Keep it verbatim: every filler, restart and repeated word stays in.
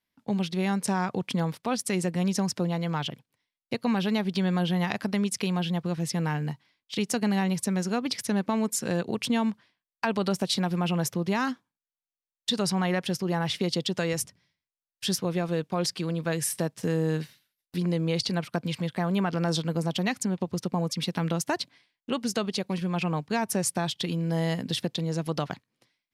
umożliwiająca uczniom w Polsce i za granicą spełnianie marzeń. Jako marzenia widzimy marzenia akademickie i marzenia profesjonalne. Czyli co generalnie chcemy zrobić? Chcemy pomóc y, uczniom albo dostać się na wymarzone studia, czy to są najlepsze studia na świecie, czy to jest przysłowiowy polski uniwersytet y, w innym mieście, na przykład niż mieszkają, nie ma dla nas żadnego znaczenia. Chcemy po prostu pomóc im się tam dostać lub zdobyć jakąś wymarzoną pracę, staż czy inne doświadczenie zawodowe.